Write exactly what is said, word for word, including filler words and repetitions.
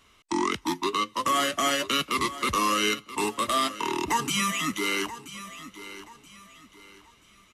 I, I, I, I,